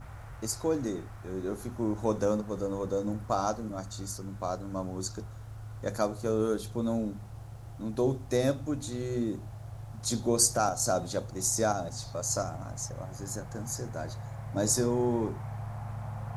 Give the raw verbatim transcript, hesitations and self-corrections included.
escolher. Eu, eu fico rodando, rodando, rodando, não paro no artista, não paro numa música. E acaba que eu, tipo, não, não dou o tempo de, de gostar, sabe? De apreciar, de passar, ah, sei lá, às vezes é até ansiedade. Mas eu,